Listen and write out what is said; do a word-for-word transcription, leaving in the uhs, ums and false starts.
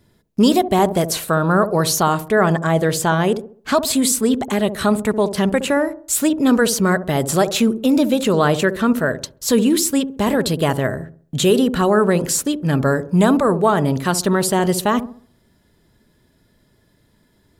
Need a bed that's firmer or softer on either side? Helps you sleep at a comfortable temperature? Sleep Number Smart Beds let you individualize your comfort, so you sleep better together. J D Power ranks Sleep Number number one in customer satisfaction.